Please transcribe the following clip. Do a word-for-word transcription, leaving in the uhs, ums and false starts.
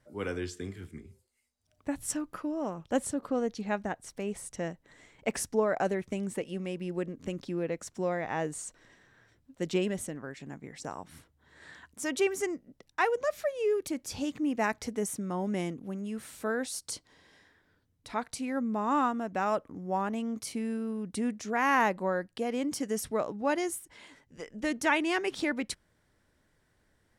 what others think of me. That's so cool. That's so cool that you have that space to explore other things that you maybe wouldn't think you would explore as the Jameson version of yourself. So Jameson, I would love for you to take me back to this moment when you first talked to your mom about wanting to do drag or get into this world. What is the, the dynamic here between